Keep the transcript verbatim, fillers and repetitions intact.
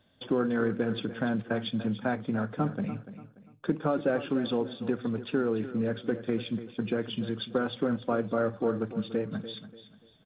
extraordinary events or transactions impacting our company could cause actual results to differ materially from the expectations, projections expressed or implied by our forward-looking statements.